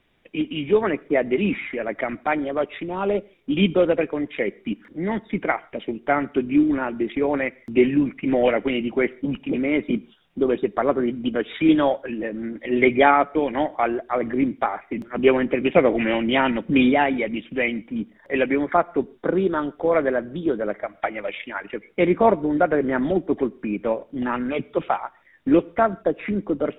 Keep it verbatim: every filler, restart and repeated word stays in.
il giovane che aderisce alla campagna vaccinale libero da preconcetti. Non si tratta soltanto di un'adesione dell'ultima ora, quindi di questi ultimi mesi dove si è parlato di, di vaccino legato, no, al, al Green Pass. Abbiamo intervistato come ogni anno migliaia di studenti e l'abbiamo fatto prima ancora dell'avvio della campagna vaccinale. Cioè, e ricordo un dato che mi ha molto colpito: un annetto fa l'ottantacinque per